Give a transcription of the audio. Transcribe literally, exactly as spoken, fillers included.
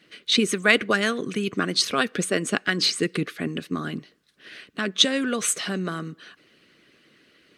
She's a Red Whale Lead Managed Thrive presenter, and she's a good friend of mine. Now, Jo lost her mum